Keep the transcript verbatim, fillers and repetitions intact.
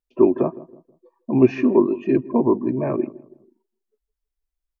daughter, and was sure that she had probably married.